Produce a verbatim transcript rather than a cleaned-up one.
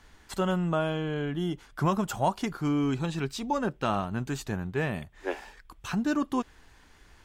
푸다는 말이 그만큼 정확히 그 현실을 찝어냈다는 뜻이 되는데 네. 반대로 또